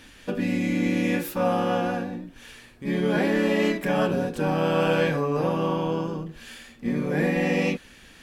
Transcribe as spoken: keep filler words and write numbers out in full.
Be fine. You ain't gonna die alone. You ain't